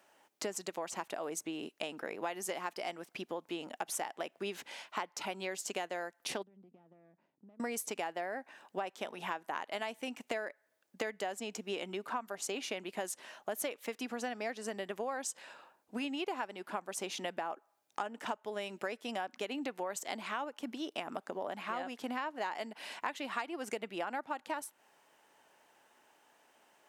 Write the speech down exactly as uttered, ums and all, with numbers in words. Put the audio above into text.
does a divorce have to always be angry? Why does it have to end with people being upset? Like, we've had ten years together, children together, memories together. Why can't we have that? And I think there there does need to be a new conversation, because let's say fifty percent of marriages end in a divorce. We need to have a new conversation about uncoupling, breaking up, getting divorced, and how it can be amicable and how yep. we can have that. And actually, Heidi was going to be on our podcast